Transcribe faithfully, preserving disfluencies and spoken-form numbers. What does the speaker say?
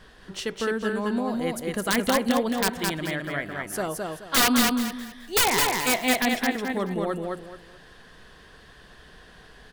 chipper than normal, normal. It's because, it's because I don't know what's happening, happening in America, America right now. Right so, so um, um, yeah, and, and I'm, trying I'm trying to record more. more